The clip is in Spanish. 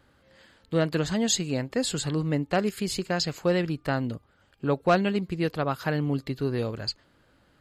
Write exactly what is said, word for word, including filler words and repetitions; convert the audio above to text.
Durante los años siguientes, su salud mental y física se fue debilitando, lo cual no le impidió trabajar en multitud de obras.